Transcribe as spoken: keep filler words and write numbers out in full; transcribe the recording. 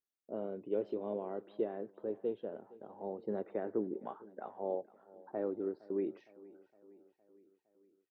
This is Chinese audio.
嗯，比较喜欢玩 P S、PlayStation，然后现在 P S 五嘛，然后还有就是 Switch。